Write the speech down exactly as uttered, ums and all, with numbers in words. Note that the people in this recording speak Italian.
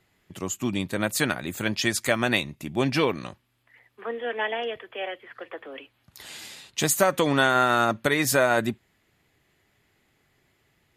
Centro Studi Internazionali Francesca Manenti. Buongiorno. Buongiorno a lei e a tutti i radioascoltatori. C'è stata una presa di